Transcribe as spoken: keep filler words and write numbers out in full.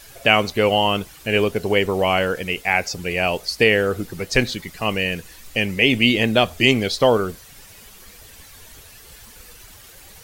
Downs go on and they look at the waiver wire and they add somebody else there who could potentially could come in and maybe end up being the starter.